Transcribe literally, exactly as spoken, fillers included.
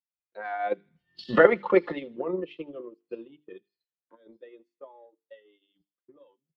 Uh, very quickly, one machine gun was deleted, and they installed a plug